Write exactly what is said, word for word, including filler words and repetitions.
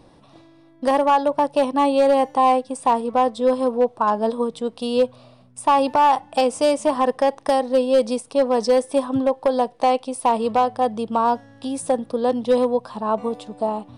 घर वालों का कहना ये रहता है कि साहिबा जो है वो पागल हो चुकी है। साहिबा ऐसे ऐसे हरकत कर रही है जिसके वजह से हम लोग को लगता है कि साहिबा का दिमागी संतुलन जो है वो ख़राब हो चुका है।